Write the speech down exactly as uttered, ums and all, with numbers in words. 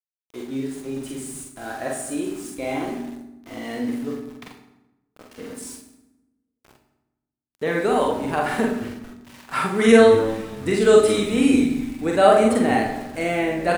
it uses A T S C scan, and if you look, okay, let's, there we go. You have a real digital T V without internet, and that